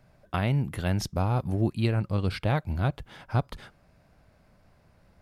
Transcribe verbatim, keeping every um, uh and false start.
eingrenzbar, wo ihr dann eure Stärken hat, habt.